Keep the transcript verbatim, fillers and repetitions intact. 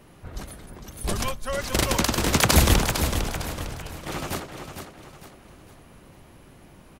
Remote turret deployed.